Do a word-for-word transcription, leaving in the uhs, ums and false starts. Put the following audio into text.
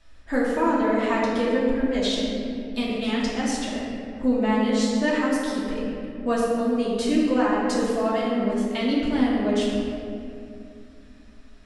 Her father had given permission, and Aunt Esther, who managed the housekeeping, was only too glad to fall in with any plan which